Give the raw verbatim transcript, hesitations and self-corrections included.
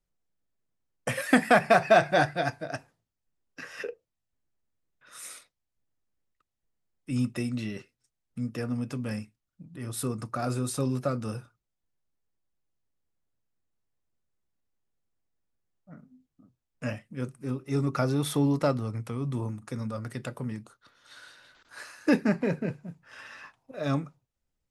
Entendi. Entendo muito bem. Eu sou, no caso, eu sou lutador. É, eu, eu, eu, no caso, eu sou lutador, então eu durmo. Quem não dorme é quem tá comigo. É,